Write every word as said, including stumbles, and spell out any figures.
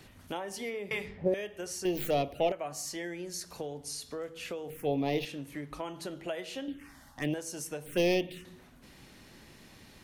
Now, as you heard, this is uh, part of our series called Spiritual Formation Through Contemplation, and this is the third